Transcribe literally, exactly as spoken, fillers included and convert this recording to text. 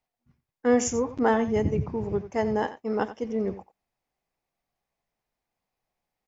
Un jour, Maria découvre qu'Anna est marquée d'une croix.